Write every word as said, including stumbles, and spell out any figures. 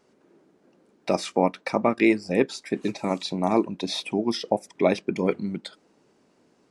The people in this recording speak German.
Das Wort Kabarett selbst wird international und historisch oft gleichbedeutend mit